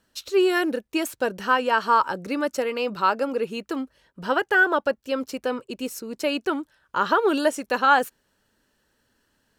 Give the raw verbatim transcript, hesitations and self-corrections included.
राष्ट्रियनृत्यस्पर्धायाः अग्रिमचरणे भागं ग्रहीतुं भवताम् अपत्यं चितम् इति सूचयितुम् अहम् उल्लसितः अस्मि।